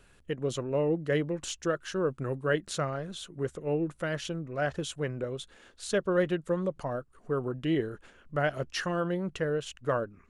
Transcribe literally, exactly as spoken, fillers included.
It was a low, gabled structure of no great size, with old-fashioned lattice windows, separated from the park, where were deer, by a charming terraced garden.